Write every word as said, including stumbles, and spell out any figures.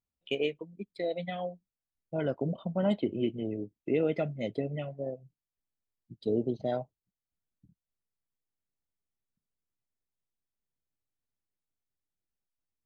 chị em cũng ít chơi với nhau, thôi là cũng không có nói chuyện gì nhiều, chỉ ở trong nhà chơi với nhau thôi. Chị thì sao?